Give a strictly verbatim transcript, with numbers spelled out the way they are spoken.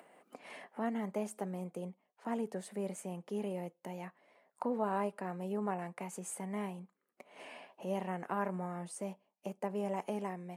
Vanhan testamentin valitusvirsien kirjoittaja kuvaa aikaamme Jumalan käsissä näin. Herran armoa on se, että vielä elämme